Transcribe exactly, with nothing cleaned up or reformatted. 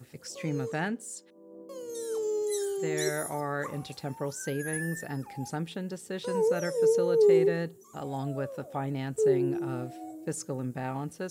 extreme events. There are intertemporal savings and consumption decisions that are facilitated, along with the financing of fiscal imbalances.